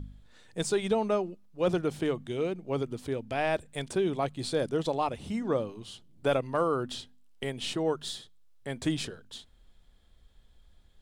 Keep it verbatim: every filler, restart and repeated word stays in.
And so you don't know whether to feel good, whether to feel bad. And two, like you said, there's a lot of heroes that emerge in shorts and T-shirts.